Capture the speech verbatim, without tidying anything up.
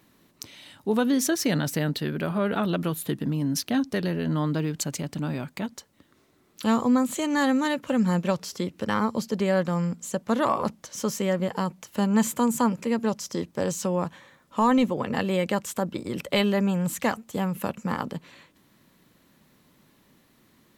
Och vad visar senaste en tur då? Har alla brottstyper minskat eller är det någon där utsattheten har ökat? Ja, om man ser närmare på de här brottstyperna och studerar dem separat så ser vi att för nästan samtliga brottstyper så har nivåerna legat stabilt eller minskat jämfört med